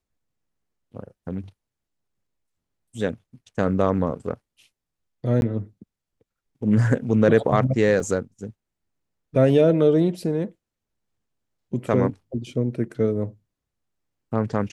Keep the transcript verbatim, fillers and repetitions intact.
Hani güzel. Bir tane daha mağaza. Aynen. Bunlar, bunlar hep artıya yazar bize. Ben yarın arayayım seni. Bu Tamam. trend konuşalım tekrardan. Tamam tamam.